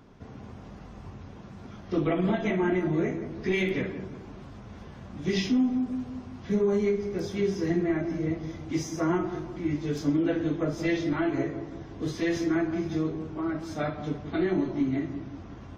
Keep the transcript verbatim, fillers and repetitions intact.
तो ब्रह्मा के माने हुए क्रिएटर, विष्णु, फिर वही एक तस्वीर जहन में आती है कि सांप की जो समुद्र के ऊपर शेष नाग है, उस शेष नाग की जो पांच सात जो फने होती हैं